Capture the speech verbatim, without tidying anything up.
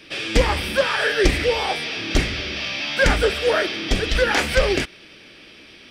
Outside of these walls, there's a great and there's